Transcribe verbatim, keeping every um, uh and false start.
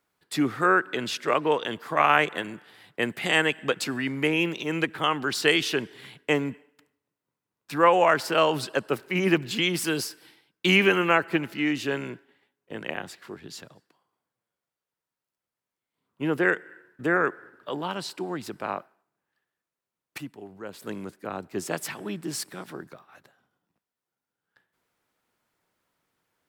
to hurt and struggle and cry and, and panic, but to remain in the conversation and throw ourselves at the feet of Jesus, even in our confusion, and ask for his help. You know, there, there are a lot of stories about people wrestling with God because that's how we discover God.